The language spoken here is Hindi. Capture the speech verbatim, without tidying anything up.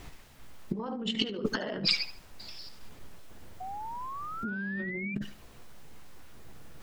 बहुत मुश्किल होता है।